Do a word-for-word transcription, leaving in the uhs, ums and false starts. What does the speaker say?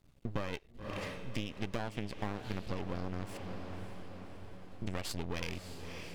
but the, the Dolphins aren't going to play well enough the rest of the way